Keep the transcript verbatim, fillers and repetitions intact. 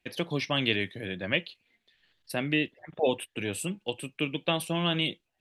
metre koşman gerekiyor demek. Sen bir tempo oturtturuyorsun. Oturtturduktan sonra hani